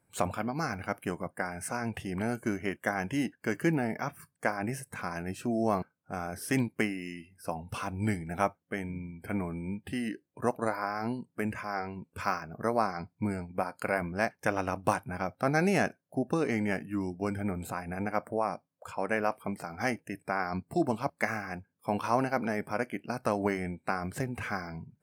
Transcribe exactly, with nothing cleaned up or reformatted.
สำคัญมากๆนะครับเกี่ยวกับการสร้างทีมนั่นก็คือเหตุการณ์ที่เกิดขึ้นในอัฟกานิสถานในช่วงสิ้นปีสองพันหนึ่งนะครับเป็นถนนที่รกร้างเป็นทางผ่านระหว่างเมืองบาแกรมและจลาลาบัดนะครับตอนนั้นเนี่ยคูเปอร์เองเนี่ยอยู่บนถนนสายนั้นนะครับเพราะว่าเขาได้รับคำสั่งให้ติดตามผู้บังคับการของเขานะครับในภารกิจลาดตระเวนตามเส้นทาง